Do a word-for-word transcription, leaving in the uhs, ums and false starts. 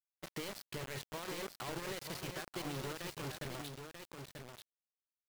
que responen a una necessitat de millora i conservació.